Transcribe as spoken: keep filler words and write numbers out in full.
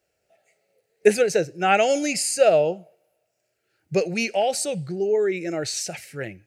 This is what it says. Not only so, but we also glory in our suffering.